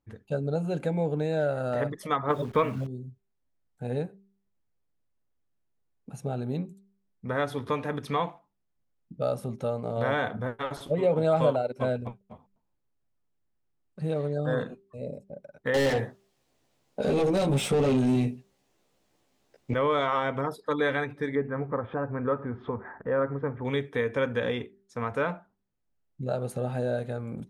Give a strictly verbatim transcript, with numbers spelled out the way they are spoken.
كان منزل كام اغنيه. تحب تسمع بهاء سلطان؟ ايه. بسمع لمين؟ بهاء سلطان تحب تسمعه؟ بقى سلطان، اه. بهاء بهاء هي اغنيه واحده اللي سلطان. عارفها له. هي اغنيه واحده. آه، ايه الاغنيه المشهوره اللي دي. ده هو بهاء سلطان ليه اغاني كتير جدا، ممكن ارشح لك من دلوقتي للصبح. ايه رايك مثلا في اغنيه ثلاث دقايق، سمعتها؟ لا بصراحه هي كان